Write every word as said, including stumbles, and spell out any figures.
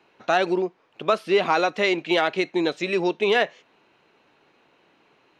है गुरु। तो बस ये हालत है, इनकी आंखें इतनी नशीली होती हैं